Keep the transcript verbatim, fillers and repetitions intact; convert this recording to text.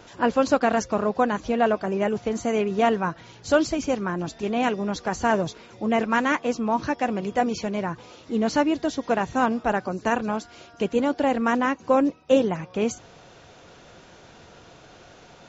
Alfonso Carrasco Rouco nació en la localidad lucense de Villalba. Son seis hermanos, tiene algunos casados. Una hermana es monja carmelita misionera y nos ha abierto su corazón para contarnos que tiene otra hermana con Ela, que es